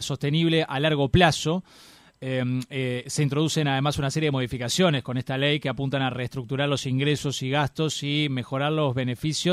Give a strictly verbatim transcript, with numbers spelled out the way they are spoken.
sostenible a largo plazo. Eh, eh, se introducen además una serie de modificaciones con esta ley que apuntan a reestructurar los ingresos y gastos y mejorar los beneficios